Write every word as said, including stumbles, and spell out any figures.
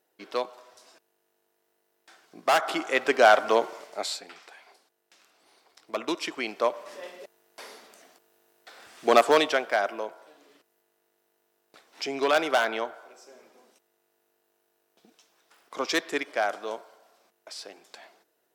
Bacchi Edgardo, assente. Balducci Quinto. Bonafoni Giancarlo. Cingolani Vanio. Crocetti Riccardo, assente.